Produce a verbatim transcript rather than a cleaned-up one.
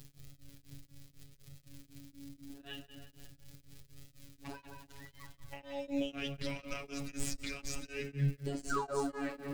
Oh my god, that was disgusting.